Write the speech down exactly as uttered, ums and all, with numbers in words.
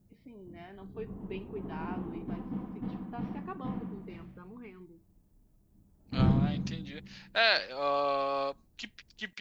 enfim, né, não foi bem cuidado e vai tipo, tá se acabando com o tempo, tá morrendo. Ah, entendi. É, uh, que, que